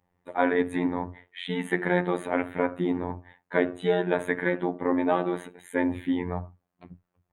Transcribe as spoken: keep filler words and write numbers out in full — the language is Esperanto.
al edzino, ŝi sekretos al fratino, kaj tiel la sekreto promenados sen fino.